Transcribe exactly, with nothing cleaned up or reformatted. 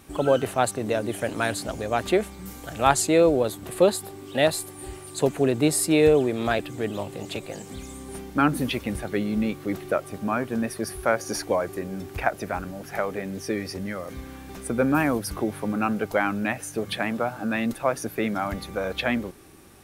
Commodity Fastly, there are different milestones that we have achieved. And last year was the first nest, so hopefully this year we might breed mountain chicken. Mountain chickens have a unique reproductive mode, and this was first described in captive animals held in zoos in Europe. So the males call from an underground nest or chamber, and they entice the female into the chamber.